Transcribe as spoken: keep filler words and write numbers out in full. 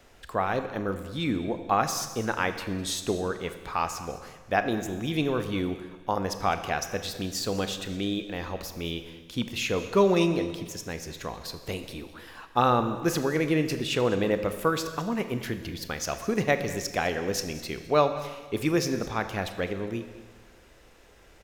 Subscribe and review us in the iTunes store if possible. That means leaving a review on this podcast. That just means so much to me, and it helps me keep the show going and keeps us nice and strong. So thank you. Um, listen, we're going to get into the show in a minute, but first I want to introduce myself. Who the heck is this guy you're listening to? Well, if you listen to the podcast regularly,